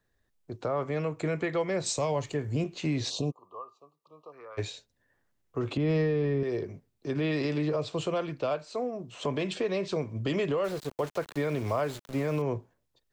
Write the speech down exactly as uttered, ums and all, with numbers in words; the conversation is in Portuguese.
Eu tava vendo, querendo pegar o mensal, acho que é vinte e cinco dólares, cento e trinta reais. Porque ele, ele, as funcionalidades são, são bem diferentes, são bem melhores, né? Você pode estar criando imagens, criando.